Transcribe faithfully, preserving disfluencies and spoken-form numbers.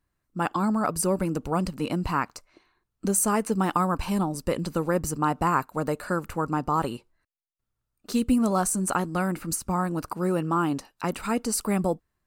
my armor absorbing the brunt of the impact. The sides of my armor panels bit into the ribs of my back where they curved toward my body. Keeping the lessons I'd learned from sparring with Grue in mind, I tried to scramble